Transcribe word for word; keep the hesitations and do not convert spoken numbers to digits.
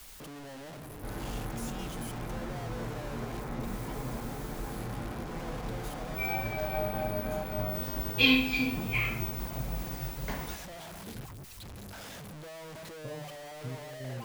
tout moment. Si je suis pas là, et